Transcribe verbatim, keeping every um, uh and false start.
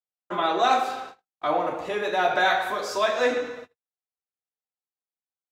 to my left, I want to pivot that back foot slightly.